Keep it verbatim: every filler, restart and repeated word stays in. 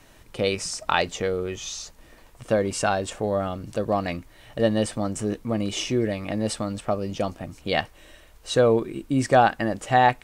case, I chose the thirty size for um, the running. And then this one's when he's shooting, and this one's probably jumping. Yeah. So he's got an attack